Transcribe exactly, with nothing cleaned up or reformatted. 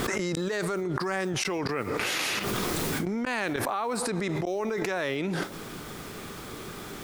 eleven grandchildren. Man, if I was to be born again,